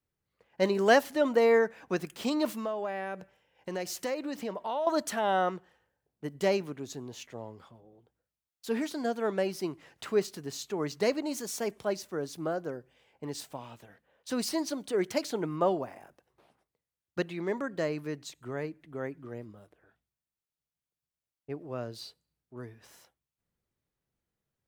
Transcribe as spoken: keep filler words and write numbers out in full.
And he left them there with the king of Moab, and they stayed with him all the time that David was in the stronghold. So here's another amazing twist to this story. David needs a safe place for his mother and his father. So he sends them to, or he takes them to Moab. But do you remember David's great-great-grandmother? It was Ruth.